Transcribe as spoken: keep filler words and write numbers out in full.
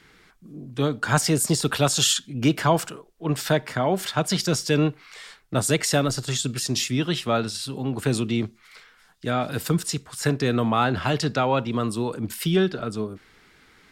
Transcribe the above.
Du hast jetzt nicht so klassisch gekauft und verkauft. Hat sich das denn nach sechs Jahren, das ist natürlich so ein bisschen schwierig, weil das ist ungefähr so die ja, fünfzig Prozent der normalen Haltedauer, die man so empfiehlt. Also